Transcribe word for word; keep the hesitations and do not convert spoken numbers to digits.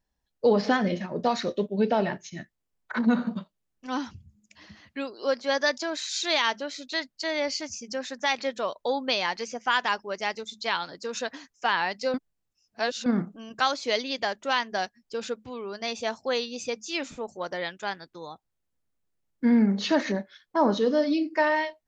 我算了一下，我到手都不会到两千。啊，如我觉得就是呀，就是这这件事情，就是在这种欧美啊这些发达国家就是这样的，就是反而就而是嗯，嗯高学历的赚的，就是不如那些会一些技术活的人赚的多。嗯，确实，但我觉得应该